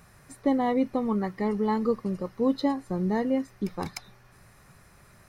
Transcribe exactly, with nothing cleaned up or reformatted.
Visten hábito monacal blanco con capucha, sandalias y faja.